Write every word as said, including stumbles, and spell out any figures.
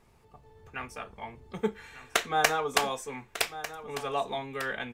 I pronounced that wrong. Man, that was awesome. Man, that was, it was awesome. A lot longer and